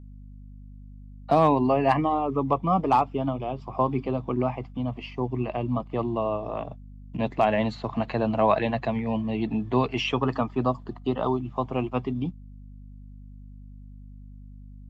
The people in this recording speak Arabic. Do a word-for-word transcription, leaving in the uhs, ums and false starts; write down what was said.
اه والله، ده احنا ظبطناها بالعافية انا والعيال صحابي كده، كل واحد فينا في الشغل قال ما يلا نطلع العين السخنة كده نروق علينا كام يوم. الدو- الشغل كان فيه ضغط كتير قوي الفترة اللي فاتت دي.